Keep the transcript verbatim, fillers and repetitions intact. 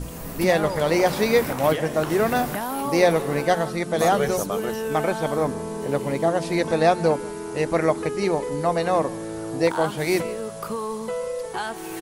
Días en los que la Liga sigue, como hoy frente al Girona. Días en los que Unicaja sigue peleando. Manresa, Manresa. Manresa, perdón. En los que Unicaja sigue peleando eh, por el objetivo no menor de conseguir